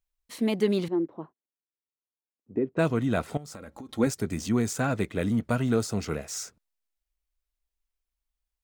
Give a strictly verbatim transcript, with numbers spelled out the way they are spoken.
mai deux mille vingt-trois. Delta relie la France à la côte ouest des U S A avec la ligne Paris-Los Angeles.